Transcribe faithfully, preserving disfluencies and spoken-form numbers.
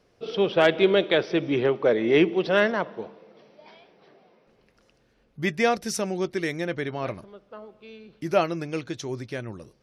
Society में कैसे behave करे, यही पूछना है ना आपको। വിദ്യാർത്ഥി സമൂഹത്തിൽ എങ്ങനെ പെരുമാറണം, ഇതാണ് നിങ്ങൾക്ക് ചോദിക്കാനുള്ളത്.